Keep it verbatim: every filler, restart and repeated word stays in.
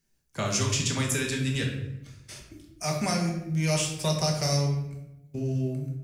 Ca joc și ce mai înțelegem din el. Acum eu aș trata ca cu